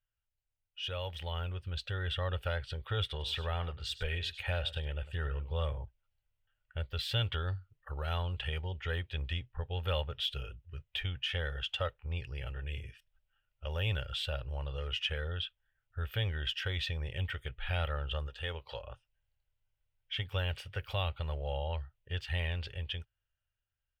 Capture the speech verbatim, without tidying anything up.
Shelves lined with mysterious artifacts and crystals surrounded the space, casting an ethereal glow. At the center, a round table draped in deep purple velvet stood, with two chairs tucked neatly underneath. Elena sat in one of those chairs, her fingers tracing the intricate patterns on the tablecloth. She glanced at the clock on the wall, its hands inching